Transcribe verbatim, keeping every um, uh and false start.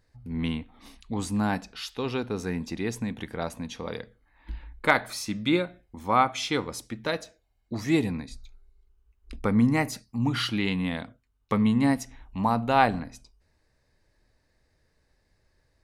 Узнать, что же это за интересный и прекрасный человек. Как в себе вообще воспитать уверенность, поменять мышление, поменять модальность.